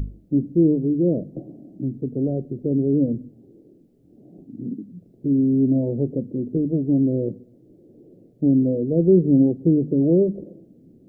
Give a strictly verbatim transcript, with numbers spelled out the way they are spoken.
and see what we get. And put the latch assembly in. See, you know, hook up the cables on the on the levers, and we'll see if they work.